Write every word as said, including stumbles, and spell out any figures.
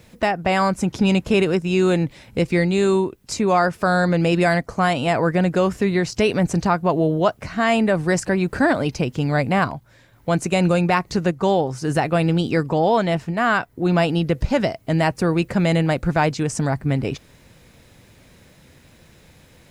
that balance and communicate it with you. And if you're new to our firm and maybe aren't a client yet, we're going to go through your statements and talk about, well, what kind of risk are you currently taking right now? Once again, going back to the goals, is that going to meet your goal? And if not, we might need to pivot. And that's where we come in and might provide you with some recommendations.